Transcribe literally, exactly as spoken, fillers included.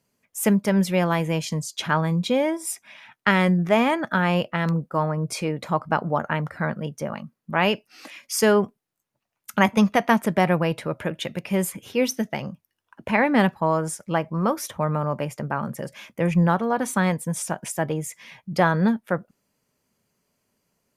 symptoms, realizations, challenges. And then I am going to talk about what I'm currently doing, right? So I think that that's a better way to approach it, because here's the thing. Perimenopause, like most hormonal-based imbalances, there's not a lot of science and stu- studies done for